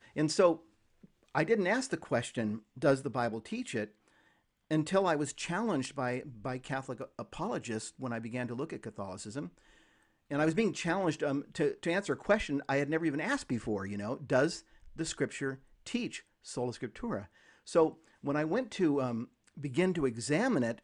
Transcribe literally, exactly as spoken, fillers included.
And so I didn't ask the question, does the Bible teach it, until I was challenged by, by Catholic apologists when I began to look at Catholicism. And I was being challenged um, to, to answer a question I had never even asked before, you know, does the Scripture teach sola scriptura? So when I went to um, begin to examine it,